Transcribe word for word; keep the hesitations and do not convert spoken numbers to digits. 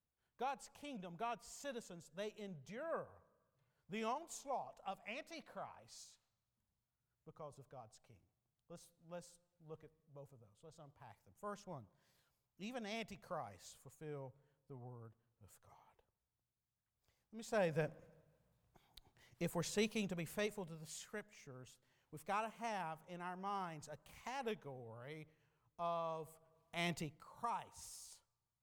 God's kingdom, God's citizens, they endure the onslaught of Antichrist because of God's king. Let's, let's look at both of those. Let's unpack them. First one, even Antichrist fulfill the Word of God. Let me say that if we're seeking to be faithful to the Scriptures, we've got to have in our minds a category of Antichrists.